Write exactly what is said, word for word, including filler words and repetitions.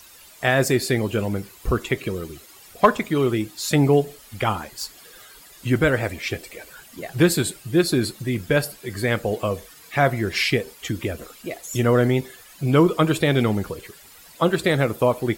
as a single gentleman, particularly, particularly single guys, you better have your shit together. Yeah. This is this is the best example of have your shit together. Yes. You know what I mean? Know, understand the nomenclature. Understand how to thoughtfully